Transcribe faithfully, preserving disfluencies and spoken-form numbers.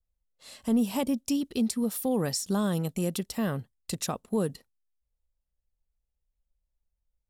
and he headed deep into a forest lying at the edge of town to chop wood.